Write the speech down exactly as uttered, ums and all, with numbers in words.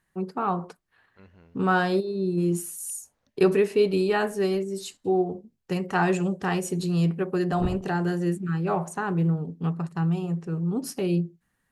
muito alto. Uhum. Mas eu preferia, às vezes, tipo, tentar juntar esse dinheiro para poder dar uma entrada, às vezes, maior, sabe? No, no apartamento. Não sei.